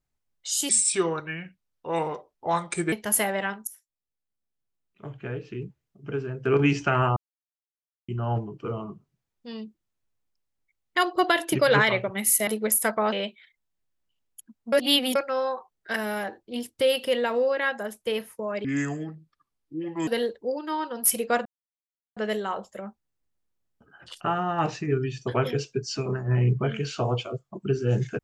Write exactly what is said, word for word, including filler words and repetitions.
Sì, Scissione o, o anche de- aspetta, Severance. Ok, sì, ho presente. L'ho vista in home, però Mm. È un po' di cosa particolare parla? come serie questa cosa. che Dividono eh, il te che lavora dal te fuori. E un- uno Del- uno non si ricorda dell'altro. Ah, sì, ho visto qualche spezzone in qualche Mm. social, ho presente.